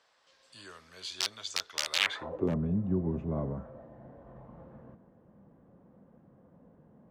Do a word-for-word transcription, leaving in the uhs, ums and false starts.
i on més gent es declarà simplement iugoslava.